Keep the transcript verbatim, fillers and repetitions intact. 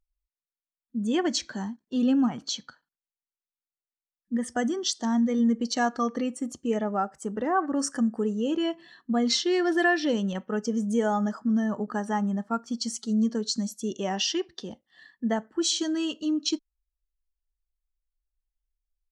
Девочка или мальчик? Господин Штандель напечатал тридцать первого октября в «Русском курьере» большие возражения против сделанных мною указаний на фактические неточности и ошибки, допущенные им читателям.